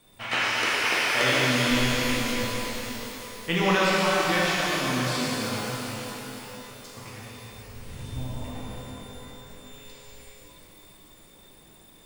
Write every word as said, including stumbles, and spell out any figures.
Anyone else have a objection?